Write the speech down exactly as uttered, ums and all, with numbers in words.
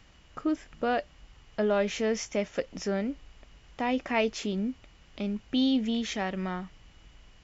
Cuthbert Aloysius Shepherdson Tay Kay Chin and P V Sharma